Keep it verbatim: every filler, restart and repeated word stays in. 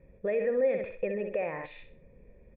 Lay the lint in the gash.